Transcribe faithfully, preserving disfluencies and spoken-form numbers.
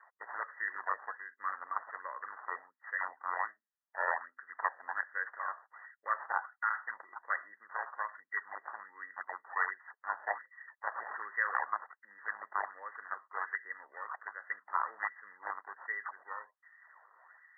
which is obviously a really positive moment of the match. A lot of them have been single time because we cost them in it first half. Whilst that, I think it was quite even first half, we did make some really big saves. And I think that just shows you how almost even the game was and how good the game it was, because I think Pato made some really good saves as well.